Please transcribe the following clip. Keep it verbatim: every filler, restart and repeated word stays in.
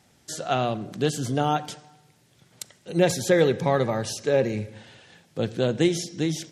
Um, this is not necessarily part of our study, but uh, these these